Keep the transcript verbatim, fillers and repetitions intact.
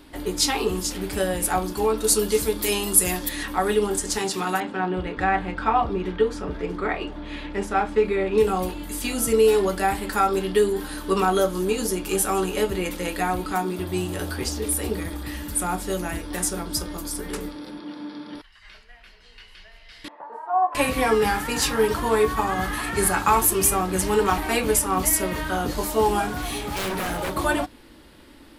It changed because I was going through some different things and I really wanted to change my life, and I know that God had called me to do something great. And so I figured, you know, fusing in what God had called me to do with my love of music, it's only evident that God will call me to be a Christian singer. So I feel like that's what I'm supposed to do. Can't Hear 'Em Now featuring Corey Paul is an awesome song. It's one of my favorite songs to uh, perform, and uh, the recording